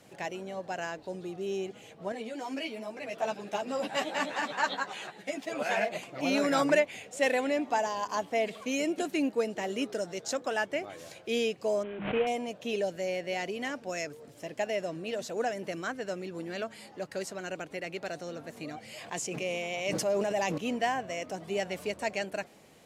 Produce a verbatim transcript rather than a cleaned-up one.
Cariño para convivir, bueno, y un hombre, y un hombre, me están apuntando, y un hombre se reúnen para hacer ciento cincuenta litros de chocolate y con cien kilos de, de harina, pues cerca de dos mil o seguramente más de dos mil buñuelos los que hoy se van a repartir aquí para todos los vecinos. Así que esto es una de las guindas de estos días de fiesta que han traído.